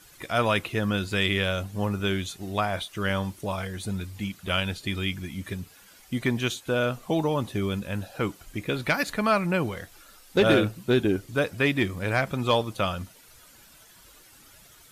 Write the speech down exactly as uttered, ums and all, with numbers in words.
I like him as a uh, one of those last round flyers in the deep dynasty league that you can you can just uh, hold on to and, and hope, because guys come out of nowhere. They uh, do. They do. That they do. It happens all the time.